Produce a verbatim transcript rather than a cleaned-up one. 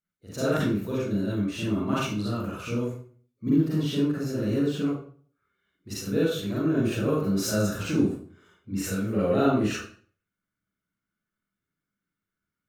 יצא לכם לפגוש בן אדם עם שם ממש מוזר ולחשוב, מי נותן שם כזה לילד שלו? מסתבר שגם לממשלות הנושא הזה חשוב. מסביב לעולם יש